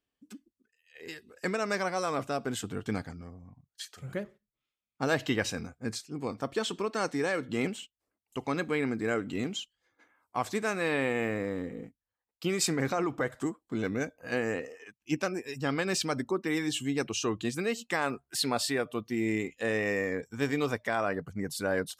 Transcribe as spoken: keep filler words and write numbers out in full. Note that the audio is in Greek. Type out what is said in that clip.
εμένα με έκανα καλά με αυτά περισσότερο. Τι να κάνω. Okay. Αλλά έχει και για σένα. Έτσι. Λοιπόν, θα πιάσω πρώτα τη Riot Games. Το κονέ που έγινε με τη Riot Games. Αυτή ήταν ε, κίνηση μεγάλου παίκτου που λέμε. Ε, ήταν για μένα η σημαντικότερη είδηση που βγήκε για το showcase. Δεν έχει καν σημασία το ότι ε, δεν δίνω δεκάρα για παιχνίδια της Riot